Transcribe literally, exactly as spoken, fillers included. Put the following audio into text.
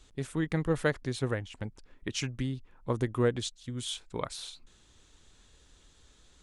If we can perfect this arrangement, it should be of the greatest use to us.